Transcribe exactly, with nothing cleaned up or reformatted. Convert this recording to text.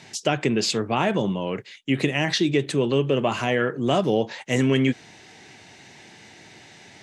stuck in the survival mode, you can actually get to a little bit of a higher level. And when you